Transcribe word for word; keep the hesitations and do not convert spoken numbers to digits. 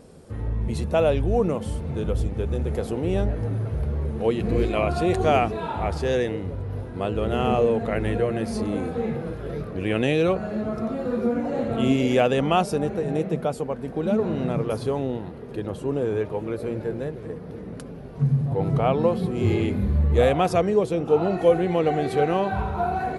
visitar a algunos de los intendentes que asumían. Hoy estuve en La Valleja, ayer en Maldonado, Canelones y Río Negro. Y además, en este, en este caso particular, una relación que nos une desde el Congreso de Intendentes con Carlos y, y además amigos en común, Col mismo lo mencionó,